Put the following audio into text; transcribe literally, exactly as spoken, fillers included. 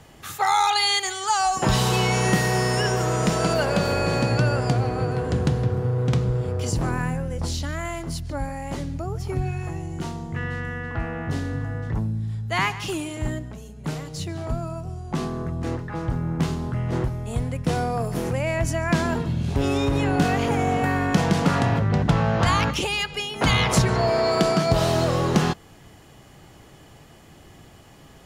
falling in love with you, 'cause violet shines bright in both your eyes. That can't be natural. Indigo flares up in your hair. That can't be natural.